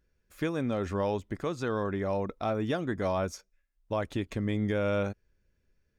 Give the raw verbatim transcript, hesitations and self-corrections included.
fill in those roles because they're already old are the younger guys like your Kuminga,